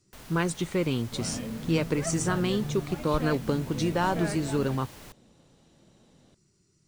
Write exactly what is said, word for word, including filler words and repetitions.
mais diferentes, que é precisamente o que torna o banco de dados Isora uma